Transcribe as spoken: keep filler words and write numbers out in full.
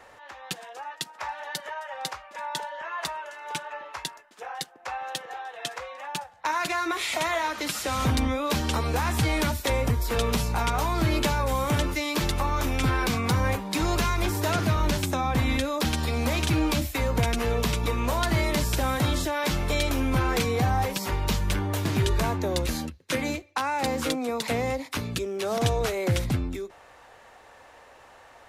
I got my head out the sunroof, I'm blasting our favorite tunes. I only got one thing on my mind. You got me stuck on the thought of you. You're making me feel brand new. You're more than a sunshine in my eyes. You got those pretty eyes in your head, you know it. You